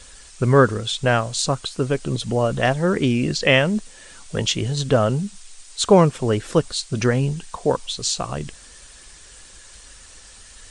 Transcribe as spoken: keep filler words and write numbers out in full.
The murderess now sucks the victim's blood at her ease, and, when she has done, scornfully flicks the drained corpse aside.